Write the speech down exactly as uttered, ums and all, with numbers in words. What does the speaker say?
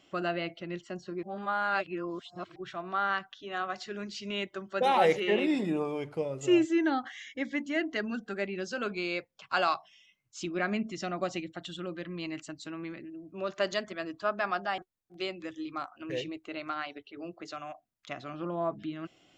po' da vecchia, nel senso che con Mario, uscita a macchina, faccio l'uncinetto, un po' di Dai, è cose. carino come Sì, cosa. sì, no, effettivamente è molto carino, solo che, allora, sicuramente sono cose che faccio solo per me, nel senso, non mi, molta gente mi ha detto, vabbè, ma dai, venderli, ma non mi ci Ok. metterei mai, perché comunque sono, cioè, sono solo hobby, non